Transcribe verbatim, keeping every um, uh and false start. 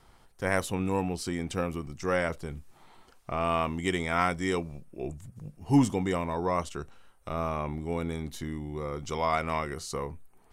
to have some normalcy in terms of the draft and um, getting an idea of, of who's going to be on our roster um, going into uh, July and August. So